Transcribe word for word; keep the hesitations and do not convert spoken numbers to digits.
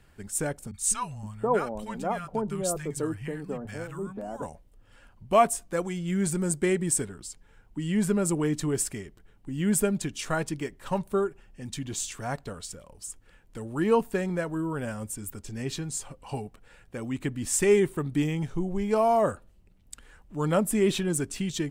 sex, and so on, so are not on, pointing not out pointing that those out things that those are inherently bad or immoral, but that we use them as babysitters. We use them as a way to escape. We use them to try to get comfort and to distract ourselves. The real thing that we renounce is the tenacious hope that we could be saved from being who we are. Renunciation is a teaching